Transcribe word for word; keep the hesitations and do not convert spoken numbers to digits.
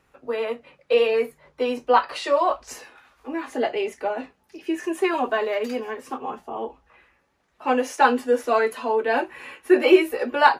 with is these black shorts. I'm gonna have to let these go. If you can see on my belly, you know, it's not my fault. Kind of stand to the side to hold them. So these black